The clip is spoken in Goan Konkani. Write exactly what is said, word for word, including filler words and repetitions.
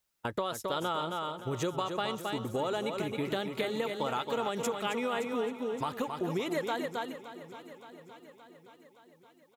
आटो आसतना म्हज्या बापायन फुटबॉल आनी क्रिकेटांत केल्ल्या पराक्रमांच्यो काणयो आयकून म्हाका उमेद येताली.